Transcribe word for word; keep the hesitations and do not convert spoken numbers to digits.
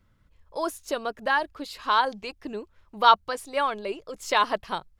ਉਸ ਚਮਕਦਾਰ ਖ਼ੁਸ਼ਹਾਲ ਦਿੱਖ ਨੂੰ ਵਾਪਸ ਲਿਆਉਣ ਲਈ ਉਤਸ਼ਾਹਿਤ ਹਾਂ!